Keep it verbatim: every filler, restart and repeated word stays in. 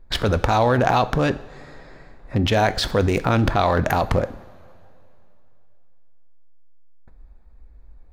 for the powered output and jacks for the unpowered output.